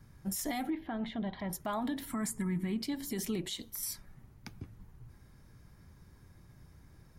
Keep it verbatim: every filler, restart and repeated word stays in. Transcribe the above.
Every function that has bounded first derivatives is Lipschitz.